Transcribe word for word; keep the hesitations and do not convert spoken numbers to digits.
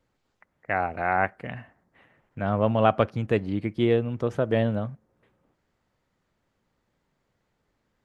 Caraca. Não, vamos lá pra quinta dica que eu não tô sabendo, não.